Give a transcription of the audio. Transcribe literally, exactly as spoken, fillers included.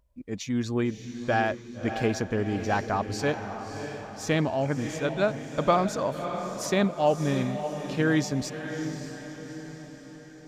it's usually that the case that they're the exact opposite. Sam Altman Have you said that about himself? Sam Altman carries himself